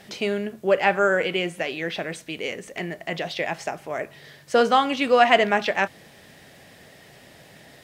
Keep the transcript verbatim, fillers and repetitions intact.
tune whatever it is that your shutter speed is and adjust your f-stop for it. So as long as you go ahead and match your f